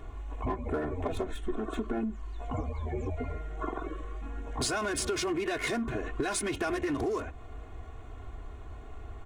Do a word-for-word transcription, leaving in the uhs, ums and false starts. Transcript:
Okay, was sagst du dazu, Ben? Sammelst du schon wieder Krempel? Lass mich damit in Ruhe.